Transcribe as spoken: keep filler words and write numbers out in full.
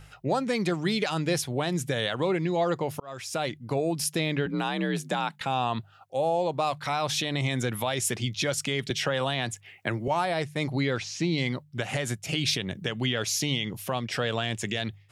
One thing to read on this Wednesday, I wrote a new article for our site, gold standard niners dot com, all about Kyle Shanahan's advice that he just gave to Trey Lance and why I think we are seeing the hesitation that we are seeing from Trey Lance. Again,